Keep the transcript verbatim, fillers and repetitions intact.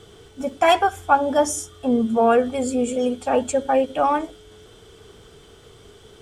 The type of fungus involved is usually Trichophyton.